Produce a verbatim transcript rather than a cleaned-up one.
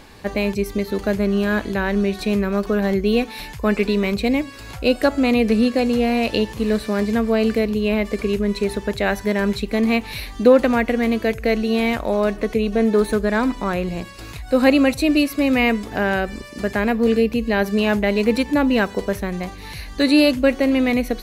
आते हैं जिसमें सूखा धनिया, लाल मिर्चें, नमक और हल्दी है। क्वांटिटी मेंशन है। एक कप मैंने दही का लिया है। एक किलो स्वांजना बॉईल कर लिया है। तकरीबन छह सौ पचास ग्राम चिकन है। दो टमाटर मैंने कट कर लिए हैं और तकरीबन दो सौ ग्राम ऑयल है। तो हरी मिर्चें भी इसमें मैं आ, बताना भूल गई थी, लाजमी आप डालिएगा जितना भी आपको पसंद है। तो जी एक बर्तन में मैंने सब